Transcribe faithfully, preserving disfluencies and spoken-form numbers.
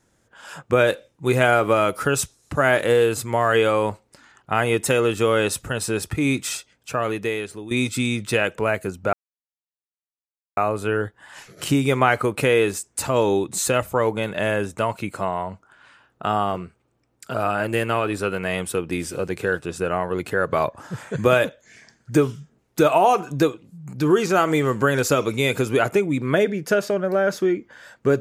But we have uh, Chris Pratt as Mario, Anya Taylor-Joy as Princess Peach, Charlie Day as Luigi, Jack Black as Bowser, Keegan-Michael Kay as Toad, Seth Rogen as Donkey Kong, um, uh, and then all these other names of these other characters that I don't really care about. But the the all the the reason I'm even bringing this up again, because I think we maybe touched on it last week, but